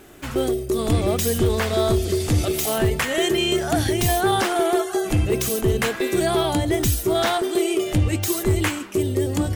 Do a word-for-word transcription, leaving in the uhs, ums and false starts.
ببقى بالوراثي ارفع يديني اه يا رب، يكون نبضي على الفاضي ويكون لي كل وقت